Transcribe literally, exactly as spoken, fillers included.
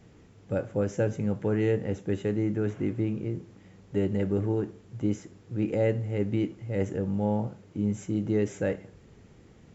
but for some Singaporean especially those living in the neighbourhood this weekend habit has a more insidious side